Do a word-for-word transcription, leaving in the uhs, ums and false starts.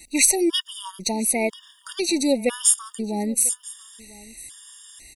You're so n***, John said. Did you do a very once?